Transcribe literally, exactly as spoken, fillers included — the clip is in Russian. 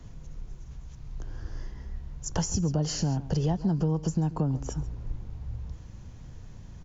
Спасибо большое, приятно было познакомиться.